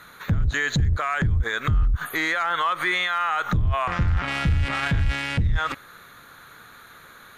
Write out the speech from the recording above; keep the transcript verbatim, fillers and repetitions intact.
É o D J Caio Renan e as novinhas adoram.